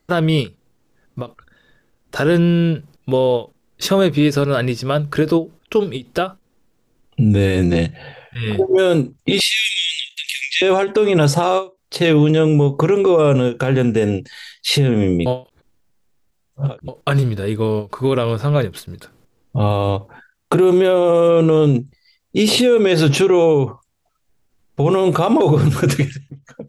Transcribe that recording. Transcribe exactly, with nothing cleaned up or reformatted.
사람이 막 다른 뭐 시험에 비해서는 아니지만 그래도 좀 있다? 네네. 예. 그러면 이 시험은 경제 활동이나 사업체 운영 뭐 그런 거와는 관련된 시험입니까? 어, 아, 어, 아닙니다. 이거 그거랑은 상관이 없습니다. 어, 그러면은 이 시험에서 주로 보는 과목은 어떻게 돼?